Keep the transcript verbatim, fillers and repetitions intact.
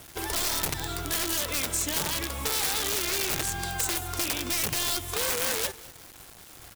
ما بقتش عارفة أعيش، شفتي بقى فيه